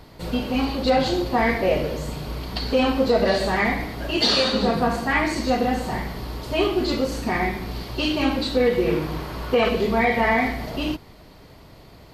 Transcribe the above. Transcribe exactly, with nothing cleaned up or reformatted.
E tempo de ajuntar pedras, tempo de abraçar e tempo de afastar-se de abraçar, tempo de buscar e tempo de perder, tempo de guardar e